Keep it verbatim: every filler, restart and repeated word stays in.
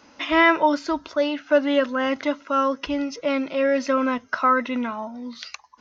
Ham also played for the Atlanta Falcons and Arizona Cardinals.